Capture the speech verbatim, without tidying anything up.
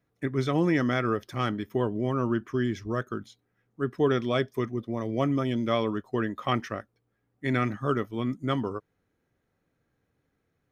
It was only a matter of time before Warner Reprise Records reported Lightfoot with won a one million dollar recording contract, an unheard of number.